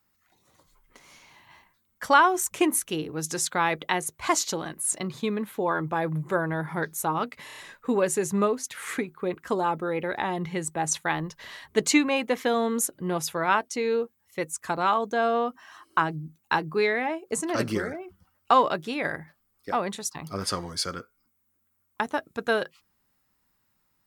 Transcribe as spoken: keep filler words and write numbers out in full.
Klaus Kinski was described as pestilence in human form by Werner Herzog, who was his most frequent collaborator and his best friend. The two made the films Nosferatu, Fitzcarraldo, Ag- Aguirre. Isn't it Aguirre? Aguirre? Oh, Aguirre. Yep. Oh, interesting. Oh, that's how I've always said it. I thought, but the...